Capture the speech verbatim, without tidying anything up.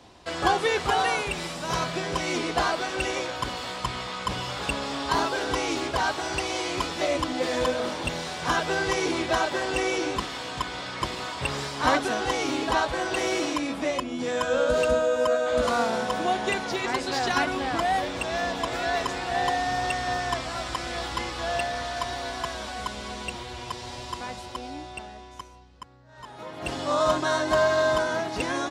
For we believe, I believe, I believe, I believe, I believe in you. I believe, I believe, I believe, I believe in you. Come on, give Jesus a shout of praise. Oh my love.